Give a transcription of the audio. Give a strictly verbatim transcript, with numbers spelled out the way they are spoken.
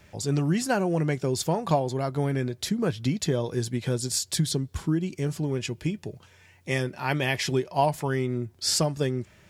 And the reason I don't want to make those phone calls without going into too much detail is because it's to some pretty influential people. And I'm actually offering something